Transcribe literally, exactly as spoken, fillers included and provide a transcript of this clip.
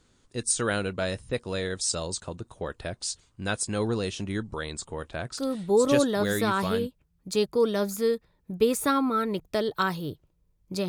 It's surrounded by a thick layer of cells called the cortex, and that's no relation to your brain's cortex. It's just where you find... जेको लफ्ज़ बेसामा निकतल आहे